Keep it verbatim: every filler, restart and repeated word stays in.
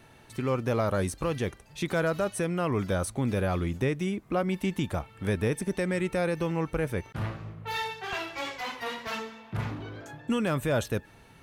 de la Rise Project și care a dat semnalul de ascundere a lui Daddy la Mititica. Vedeți câte merite are domnul prefect. Nu ne-am fi așteptat